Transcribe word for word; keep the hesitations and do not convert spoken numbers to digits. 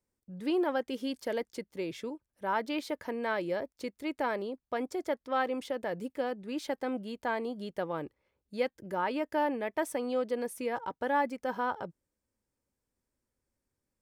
द्विनवतिः चलच्चित्रेषु राजेशखन्नाय चित्रितानि पञ्चचत्वारिंशदधिक द्विशतं गीतानि गीतवान्, यत् गायक नट संयोजनस्य अपराजितः अभिनेता